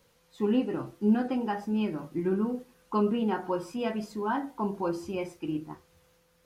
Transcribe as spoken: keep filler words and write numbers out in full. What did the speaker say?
Su libro "No tengas miedo, Lulú" combina poesía visual con poesía escrita.